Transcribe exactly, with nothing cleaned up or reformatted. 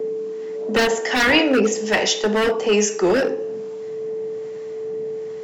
Does curry mixed vegetable taste good?